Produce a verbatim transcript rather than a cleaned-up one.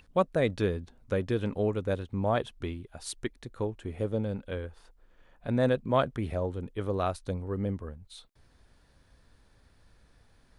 What they did, they did in order that it might be a spectacle to heaven and earth, and that it might be held in everlasting remembrance.